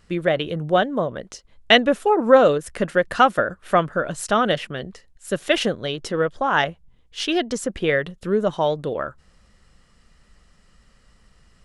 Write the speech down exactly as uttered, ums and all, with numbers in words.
be ready in one moment, and before Rose could recover from her astonishment sufficiently to reply, she had disappeared through the hall door.